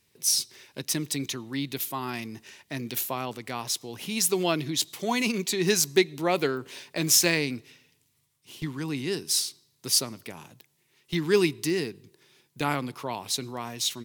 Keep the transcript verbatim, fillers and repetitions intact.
It's attempting to redefine and defile the gospel. He's the one who's pointing to his big brother and saying, he really is the Son of God. He really did die on the cross and rise from